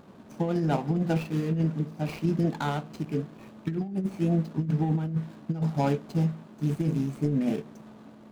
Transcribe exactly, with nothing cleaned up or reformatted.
voller wunderschönen und verschiedenartigen Blumen sind und wo man noch heute diese Wiese mäht.